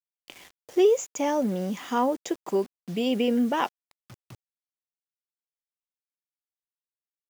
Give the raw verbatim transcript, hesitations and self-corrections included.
Please tell me how to cook Bibimbap.